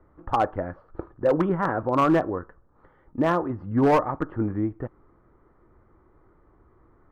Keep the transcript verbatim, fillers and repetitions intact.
podcasts that we have on our network. Now is your opportunity to